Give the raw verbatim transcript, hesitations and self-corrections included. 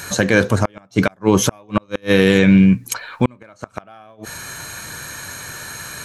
sé que después había una chica rusa, uno de uno que era saharaui.